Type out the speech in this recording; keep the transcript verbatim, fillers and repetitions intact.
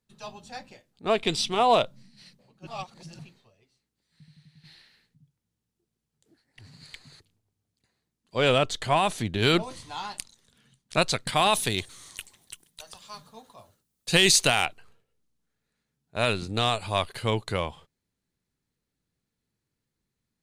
Double check it. No, I can smell it. Oh, because it's a big place. Oh yeah, that's coffee, dude. No, it's not. That's a coffee. That's a hot cocoa. Taste that. That is not hot cocoa.